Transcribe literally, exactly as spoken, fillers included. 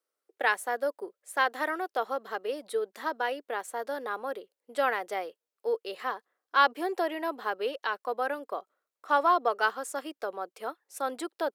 ପ୍ରାସାଦକୁ ସାଧାରଣତଃ ଭାବେ ଯୋଦ୍ଧାବାଇ ପ୍ରାସାଦ ନାମରେ ଜଣାଯାଏ ଓ ଏହା ଆଭ୍ୟନ୍ତରୀଣ ଭାବେ ଆକବରଙ୍କ ଖୱାବଗାହ ସହିତ ମଧ୍ୟ ସଂଯୁକ୍ତ